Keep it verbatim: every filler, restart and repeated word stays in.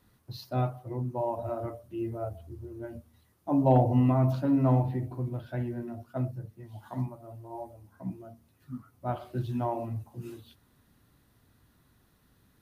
Astaghfirullah Rabbi ve etûbü ileyh. Allahümme adkhilna fi kulli khayrin adkhalte fi Muhammeden ve ala Muhammed ve akhrijna min kulli